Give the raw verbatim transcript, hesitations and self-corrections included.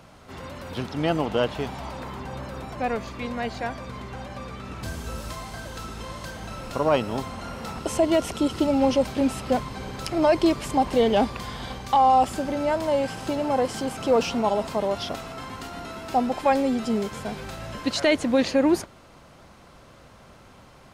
Джентльмены удачи. Хороший фильм, а еще? Про войну. Советские фильмы уже, в принципе, многие посмотрели. А современные фильмы российские очень мало хороших. Там буквально единицы. Предпочитаете больше русских?